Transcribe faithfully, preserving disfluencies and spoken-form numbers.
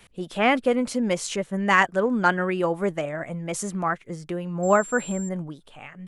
He can't get into mischief in that little nunnery over there, and Missus March is doing more for him than we can.